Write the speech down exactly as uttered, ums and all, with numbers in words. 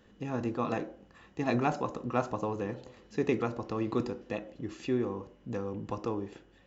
ya they got like they like glass bottle glass bottles there so you take glass bottle you go to the tap you fill your the bottle with